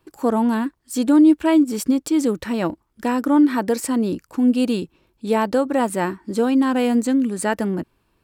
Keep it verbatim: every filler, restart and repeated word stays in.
खरंआ जिद'निफ्राय जिस्निथि जौथाइयाव गाग्रन हादोरसानि खुंगिरि यादभ राजा जय नारायणजों लुजादोंमोन।